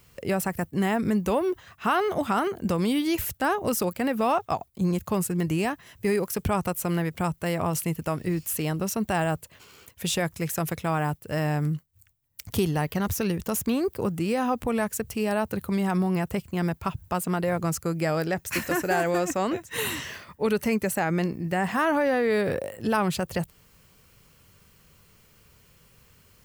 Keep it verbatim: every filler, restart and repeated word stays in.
jag har sagt att nej, men de, han och han, de är ju gifta och så kan det vara. Ja, inget konstigt med det. Vi har ju också pratat som när vi pratade i avsnittet om utseende och sånt där, att försökt liksom förklara att eh, killar kan absolut ha smink och det har Polly accepterat, och det kommer ju här många teckningar med pappa som hade ögonskugga och läppstift och sådär och sånt. Och då tänkte jag så här, men det här har jag ju launchat rätt